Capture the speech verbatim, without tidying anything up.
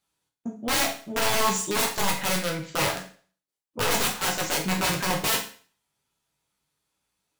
what was left in the code room for? What was that process like? You're going, go, what?